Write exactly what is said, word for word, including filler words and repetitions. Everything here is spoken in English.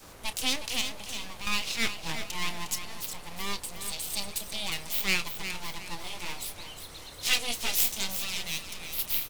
The campaign became a very hot one during which most of the Marxists seemed to be on the side of the political leaders. How do you first stand down activists?